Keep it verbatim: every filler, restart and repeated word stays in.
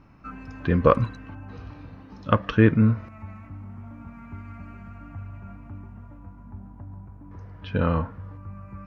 Den Button. Abtreten. Tja.